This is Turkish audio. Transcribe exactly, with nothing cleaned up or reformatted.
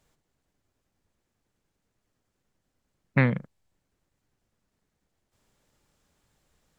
Hmm.